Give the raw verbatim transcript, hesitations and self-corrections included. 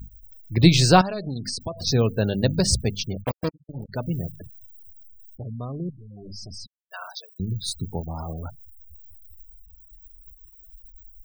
Když zahradník spatřil ten nebezpečně otevřený kabinet, pomalu do něj se svým nářadím vstupoval.